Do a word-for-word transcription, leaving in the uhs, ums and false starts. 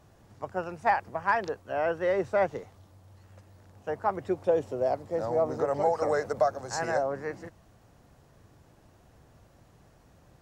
Because in fact, behind it there is the A thirty. So you can't be too close to that in case no, we obviously... We've got a motorway at the back of us I here. I know. It, it,